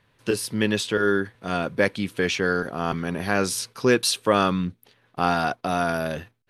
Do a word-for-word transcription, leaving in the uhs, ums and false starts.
this minister, uh, Becky Fisher, um, and it has clips from uh, uh,